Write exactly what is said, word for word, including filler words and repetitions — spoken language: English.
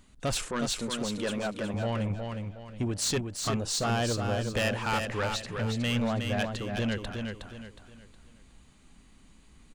Thus, for instance, when getting up in the morning, he would sit on the side of the bed half-dressed and remain like that till dinner time.